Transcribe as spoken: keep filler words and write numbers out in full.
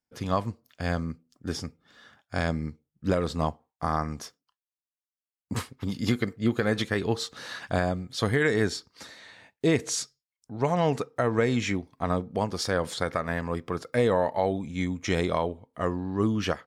think of them, um, listen, um, let us know, and you can you can educate us. Um, so here it is. It's Ronald Araujo, and I want to say I've said that name right, but it's A R O U J O, Araujo.